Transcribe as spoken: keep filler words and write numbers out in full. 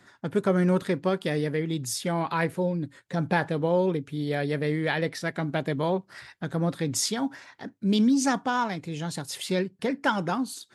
un peu comme une autre époque, il y avait eu l'édition iPhone Compatible et puis euh, il y avait eu Alexa Compatible euh, comme autre édition. Mais mis à part l'intelligence artificielle, quelle tendance